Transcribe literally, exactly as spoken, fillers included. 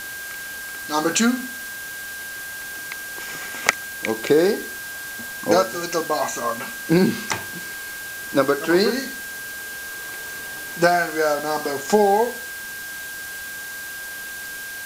Number two. Okay. That oh. little bastard. Number three. Number three. Then we have number four.